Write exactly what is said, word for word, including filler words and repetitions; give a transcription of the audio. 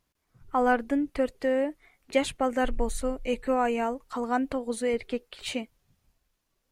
Алардын төртөө жаш балдар болсо, экөө аял, калган тогузу эркек киши.